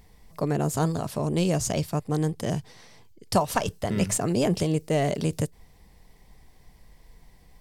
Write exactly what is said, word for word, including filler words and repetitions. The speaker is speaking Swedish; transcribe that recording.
Och medan andra får nya sig för att man inte tar fighten. Mm. Liksom. Egentligen lite, lite